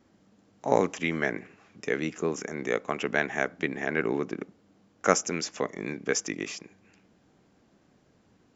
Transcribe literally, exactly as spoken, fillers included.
All three men, their vehicles and their contraband have been handed over to customs for investigation.